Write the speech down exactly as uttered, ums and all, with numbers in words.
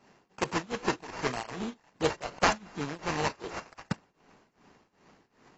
que podia proporcionar-li despertar i tenir remor.